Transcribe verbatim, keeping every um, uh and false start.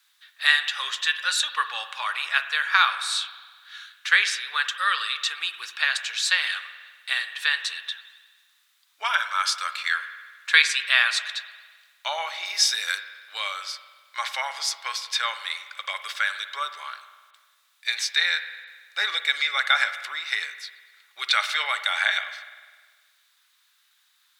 and hosted a Super Bowl party at their house. Tracy went early to meet with Pastor Sam and vented. "Why am I stuck here?" Tracy asked. "All he said was, my father's supposed to tell me about the family bloodline. Instead, they look at me like I have three heads, which I feel like I have."